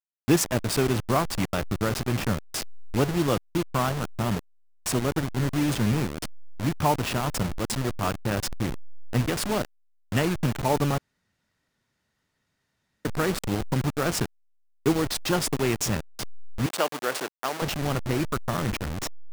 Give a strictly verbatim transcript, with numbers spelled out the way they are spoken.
This episode is brought to you by Progressive Insurance. Whether you love true crime or comedy, celebrity interviews or news, we call the shots on what's in your podcast too. And guess what? Now you can call them on the price tool from Progressive. It works just the way it sounds. You tell Progressive how much you want to pay for car insurance,